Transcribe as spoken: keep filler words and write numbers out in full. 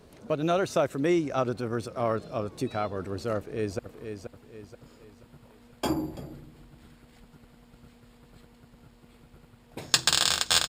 But another side for me out of the, res or, out of two cardboard reserve is is is. is